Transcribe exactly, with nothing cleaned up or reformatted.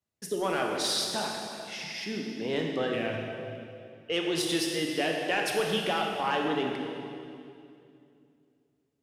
This is the one I was stuck. Shoot, man, but yeah. It was just it, that. That's what he got by with. In,